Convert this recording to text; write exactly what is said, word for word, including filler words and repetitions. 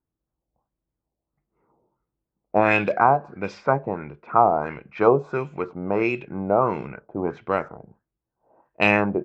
And at the second time Joseph was made known to his brethren, and